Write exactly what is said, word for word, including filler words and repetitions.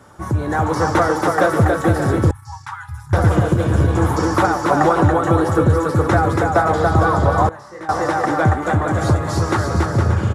And I was the first discussing the business. I'm one one realist, the realist about the battle. All that shit out, you got, you got my